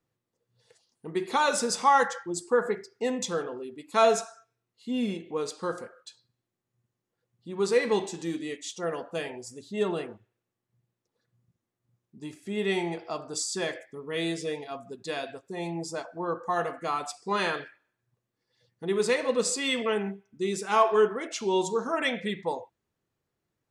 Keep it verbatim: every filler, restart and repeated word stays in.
And because his heart was perfect internally, because he was perfect, he was able to do the external things, the healing, the feeding of the sick, the raising of the dead, the things that were part of God's plan. And he was able to see when these outward rituals were hurting people.